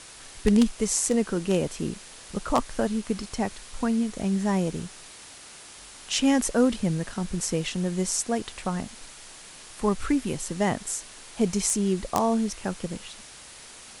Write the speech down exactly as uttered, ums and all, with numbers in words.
Beneath this cynical gaiety, Lecoq thought he could detect poignant anxiety. Chance owed him the compensation of this slight triumph, for previous events had deceived all his calculations.